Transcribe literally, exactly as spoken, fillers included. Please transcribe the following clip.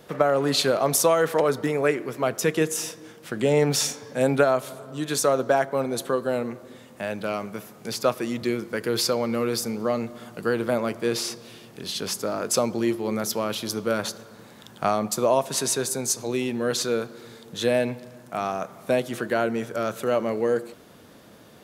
About Alicia, I'm sorry for always being late with my tickets for games, and uh, you just are the backbone of this program, and um, the, the stuff that you do that goes so unnoticed and run a great event like this is just, uh, it's unbelievable, and that's why she's the best. Um, to the office assistants, Halid, Marissa, Jen, uh, thank you for guiding me uh, throughout my work.